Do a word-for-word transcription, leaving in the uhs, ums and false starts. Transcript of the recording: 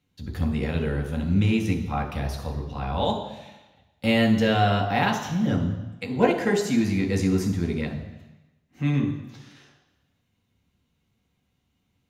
to become the editor of an amazing podcast called Reply All. And uh, I asked him, what occurs to you as you, as you listen to it again? Hmm.